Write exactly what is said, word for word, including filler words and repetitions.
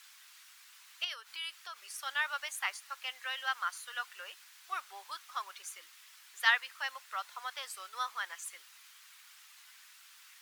এই অতিৰিক্ত বিচনাৰ বাবে স্বাস্থ্য কেন্দ্ৰই লোৱা মাচুলক লৈ মোৰ বহুত খং উঠিছিল, যাৰ বিষয়ে মোক প্ৰথমতে জনোৱা হোৱা নাছিল।